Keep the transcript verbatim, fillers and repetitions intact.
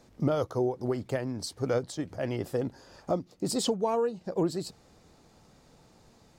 Merkel at the weekend put her two penny in. Um, is this a worry, or is this